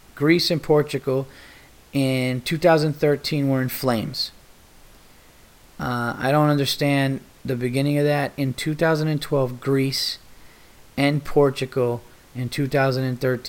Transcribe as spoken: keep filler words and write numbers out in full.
Greece and Portugal in two thousand thirteen were in flames. Uh, I don't understand the beginning of that. In two thousand twelve, Greece and Portugal in two thousand